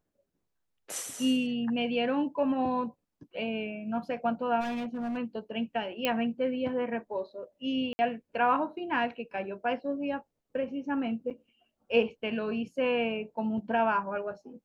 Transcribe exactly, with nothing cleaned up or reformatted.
y me dieron como, eh, no sé cuánto daba en ese momento, treinta días, veinte días de reposo. Y el trabajo final, que cayó para esos días precisamente, este, lo hice como un trabajo, algo así.